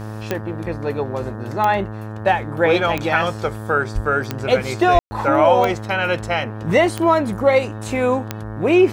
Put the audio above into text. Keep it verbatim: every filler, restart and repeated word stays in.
shipping because Lego wasn't designed that great. We don't I guess. count the first versions of it's anything. Still cool. They're always ten out of ten. This one's great too. We